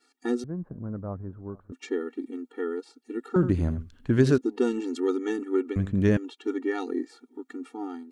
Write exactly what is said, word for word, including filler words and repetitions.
As Vincent went about his work of charity in Paris, it occurred to him to visit the dungeons where the men who had been condemned to the galleys were confined.